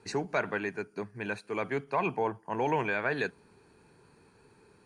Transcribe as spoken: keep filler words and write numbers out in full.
Superballi tõttu, millest tuleb juttu allpool, on oluline välja